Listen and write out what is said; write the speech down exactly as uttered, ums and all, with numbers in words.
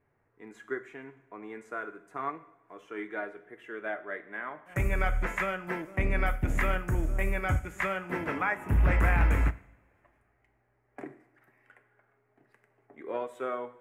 inscription on the inside of the tongue. I'll show you guys a picture of that right now. Hanging out the sunroof, hanging out the sunroof, hanging out the sunroof, the license plate valid. You also